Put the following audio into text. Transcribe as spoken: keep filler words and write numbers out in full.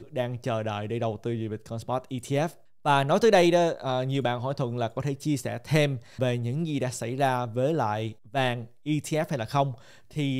đang chờ đợi để đầu tư vào Bitcoin Spot e tê ép. Và nói tới đây đó, uh, nhiều bạn hỏi Thuận là có thể chia sẻ thêm về những gì đã xảy ra với lại vàng e tê ép hay là không. Thì